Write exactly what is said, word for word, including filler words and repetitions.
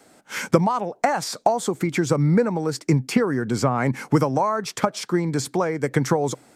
The Model S also features a minimalist interior design with a large touchscreen display that controls